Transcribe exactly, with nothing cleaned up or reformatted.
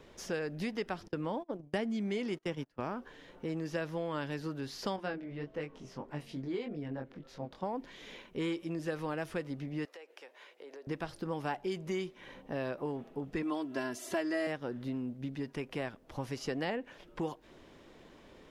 du département d'animer les territoires. Et nous avons un réseau de cent vingt bibliothèques qui sont affiliées, mais il y en a plus de cent trente. Et nous avons à la fois des bibliothèques, et le département va aider euh, au, au paiement d'un salaire d'une bibliothécaire professionnelle pour